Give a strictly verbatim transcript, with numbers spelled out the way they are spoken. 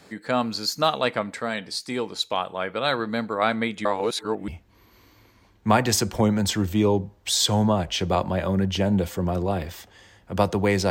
you comes, it's not like I'm trying to steal the spotlight, but I remember I made you a host. My disappointments reveal so much about my own agenda for my life, about the ways I